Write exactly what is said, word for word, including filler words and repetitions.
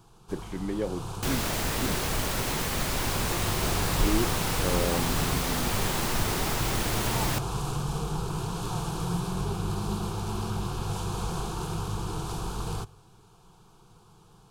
peut-être le meilleur deux. Et euh,